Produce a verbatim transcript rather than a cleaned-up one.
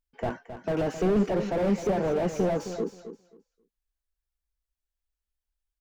per la seva interferència a l'Rhodèsia del Sud.